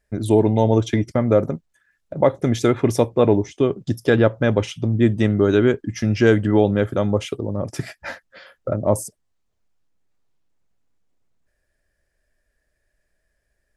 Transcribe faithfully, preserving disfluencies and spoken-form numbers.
Zorunlu olmadıkça gitmem derdim. E, baktım işte bir fırsatlar oluştu. Git gel yapmaya başladım. Bildiğim böyle bir üçüncü ev gibi olmaya falan başladı bana artık. Ben as